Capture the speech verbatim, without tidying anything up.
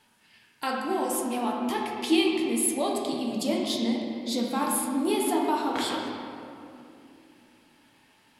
A głos miała tak piękny, słodki i wdzięczny, że Wars nie zawahał się.